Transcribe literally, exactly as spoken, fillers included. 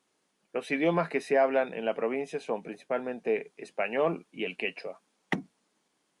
Los idiomas que se hablan en la provincia son principalmente español y el quechua.